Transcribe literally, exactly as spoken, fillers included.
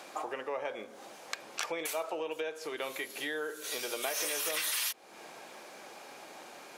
We're going to go ahead and clean it up a little bit so we don't get gear into the mechanism.